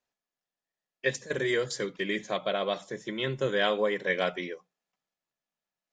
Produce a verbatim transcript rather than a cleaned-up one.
Este río se utiliza para abastecimiento de agua y regadío.